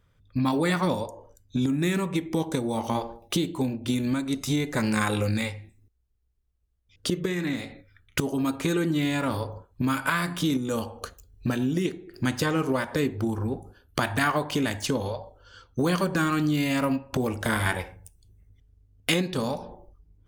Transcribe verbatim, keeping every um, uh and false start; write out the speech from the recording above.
ma weko luneno gipoke woko ki kum gin ma gitye ka ng'alone. Ki bene tuko ma kelo nyero ma a ki lok malik macalo rwatte i buru pa dako ki laco weko dano nyero pol kare. Ento